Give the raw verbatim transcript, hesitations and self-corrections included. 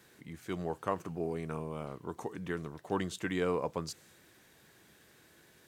you feel more comfortable, you know, uh, record during the recording studio up on